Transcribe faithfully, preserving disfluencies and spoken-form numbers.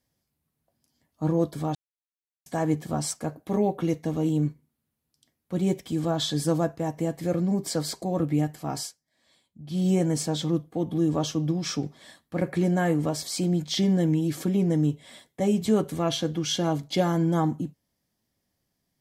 Род ваш ставит вас, как проклятого им. Предки ваши завопят и отвернутся в скорби от вас. Гиены сожрут подлую вашу душу. Проклинаю вас всеми джиннами и флинами. Да идет ваша душа в Джааннам и